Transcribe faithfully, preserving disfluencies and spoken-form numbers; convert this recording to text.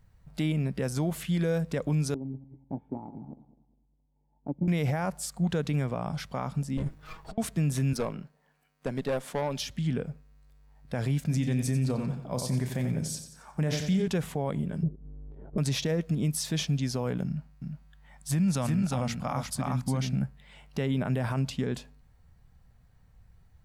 den, der so viele der unseren erschlagen hat. Als nun ihr Herz guter Dinge war, sprachen sie, ruft den Simson, damit er vor uns spiele. Da riefen sie den Simson aus dem Gefängnis, und er spielte vor ihnen. Und sie stellten ihn zwischen die Säulen. Simson, Simson aber sprach, sprach zu dem Burschen, der ihn an der Hand hielt,